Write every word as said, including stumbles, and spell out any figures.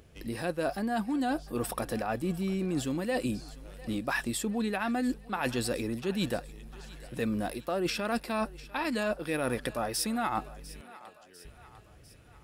لهذا أنا هنا رفقة العديد من زملائي لبحث سبل العمل مع الجزائر الجديدة ضمن إطار الشراكة على غرار قطاع الصناعة.